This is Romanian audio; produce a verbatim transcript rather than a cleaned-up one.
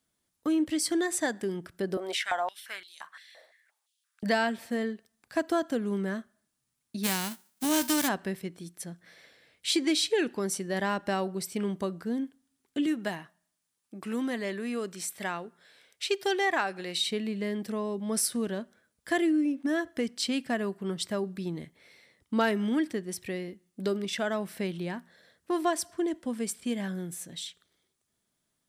O impresionase adânc pe domnișoara Ofelia. De altfel, ca toată lumea, ea o adora pe fetiță și, deși îl considera pe Augustin un păgân, îl iubea. Glumele lui o distrau și tolera greșelile într-o măsură care îi uimea pe cei care o cunoșteau bine. Mai multe despre domnișoara Ofelia vă va spune povestirea însăși.